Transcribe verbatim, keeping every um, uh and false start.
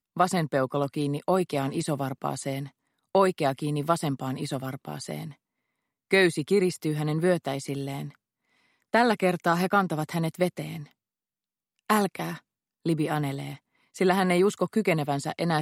Vasen peukalo kiinni oikeaan isovarpaaseen, oikea kiinni vasempaan isovarpaaseen. Köysi kiristyy hänen vyötäisilleen. Tällä kertaa he kantavat hänet veteen. Älkää, Libby anelee, sillä hän ei usko kykenevänsä enää